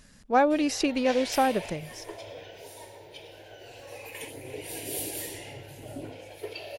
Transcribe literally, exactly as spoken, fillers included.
Why would he see the other side of things?